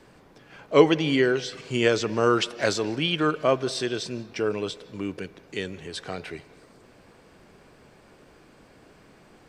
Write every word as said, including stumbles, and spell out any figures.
Over the years, he has emerged as a leader of the citizen journalist movement in his country.